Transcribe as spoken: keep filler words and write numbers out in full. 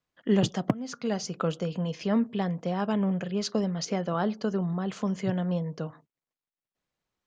Los tapones clásicos de ignición planteaban un riesgo demasiado alto de un mal funcionamiento.